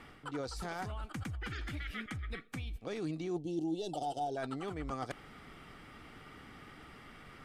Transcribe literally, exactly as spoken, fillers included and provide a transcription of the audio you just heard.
Diyos, ha? Ngayon, hindi ubiro yan. Baka akala ninyo may mga